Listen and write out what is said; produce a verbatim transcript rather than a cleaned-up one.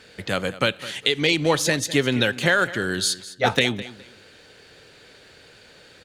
of it, but it made more sense given their characters yeah. that they